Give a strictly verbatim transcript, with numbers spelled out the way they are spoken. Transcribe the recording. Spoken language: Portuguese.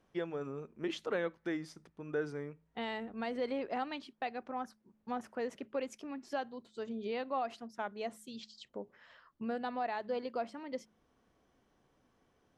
Ia, mano. Meio estranho ter isso, tipo, no desenho. É, mas ele realmente pega pra umas, umas coisas que por isso que muitos adultos hoje em dia gostam, sabe? E assiste, tipo, o meu namorado, ele gosta muito desse